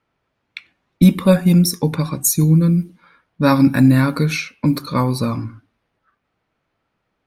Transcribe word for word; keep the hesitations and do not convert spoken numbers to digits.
Ibrahims Operationen waren energisch und grausam.